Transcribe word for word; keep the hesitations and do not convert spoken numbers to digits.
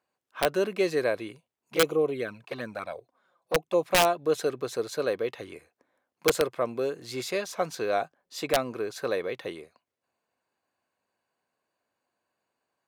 हादोर गेजेरारि ग्रेगरियान केलेन्डाराव, अक्ट'फ्रा बोसोर-बोसोर सोलायबाय थायो, बोसोरफ्रामबो जिसे सानसोआ सिगांग्रो सोलायबाय थायो।